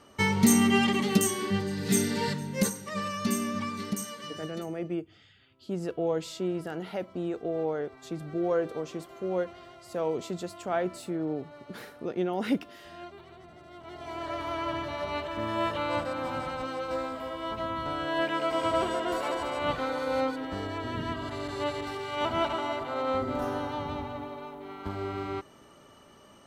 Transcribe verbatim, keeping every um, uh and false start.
I don't know, maybe he's or she's unhappy, or she's bored, or she's poor, so she just tried to, you know, like,